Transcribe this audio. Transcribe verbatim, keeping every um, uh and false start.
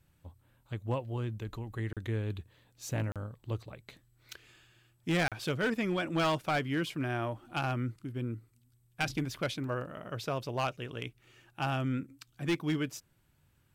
Like, what would the greater good center look like? Yeah. So if everything went well five years from now, um, we've been asking this question of our, ourselves a lot lately. Um, I think we would